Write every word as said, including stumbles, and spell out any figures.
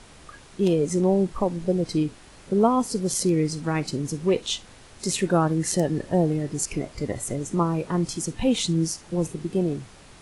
is, in all probability, the last of the series of writings of which, disregarding certain earlier disconnected essays, my Anticipations was the beginning.